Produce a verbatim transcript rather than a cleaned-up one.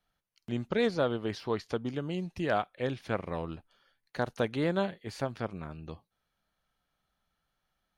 L'impresa aveva i suoi stabilimenti a El Ferrol, Cartagena e San Fernando.